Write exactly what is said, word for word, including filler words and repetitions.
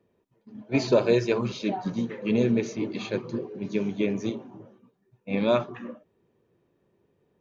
Luis Suarez yahushije ebyiri, Lionel Messi eshatu mu gihe mugenzi Neymar